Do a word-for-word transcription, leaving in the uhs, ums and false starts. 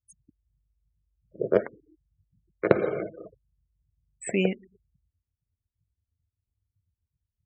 फिर